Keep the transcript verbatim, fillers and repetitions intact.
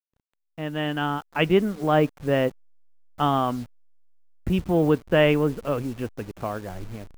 And then uh, I didn't like that um, people would say, well, oh, he's just a guitar guy. He can't